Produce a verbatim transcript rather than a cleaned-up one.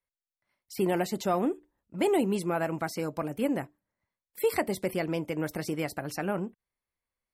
Si no lo has hecho aún, ven hoy mismo a dar un paseo por la tienda. Fíjate especialmente en nuestras ideas para el salón